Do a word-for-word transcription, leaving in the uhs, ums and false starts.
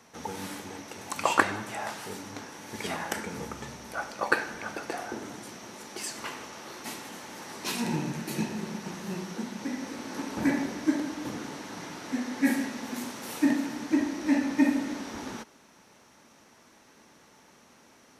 I'm going to make it. Okay, shape, yeah. We can, yeah. We can look at it. Okay, not to tell. Just...